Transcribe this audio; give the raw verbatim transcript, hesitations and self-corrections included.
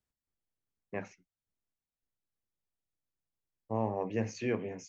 Merci. Oh, bien sûr, bien sûr.